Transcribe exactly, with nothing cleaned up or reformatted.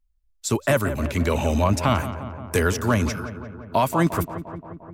so everyone can go home on time. There's Grainger, offering... Prof-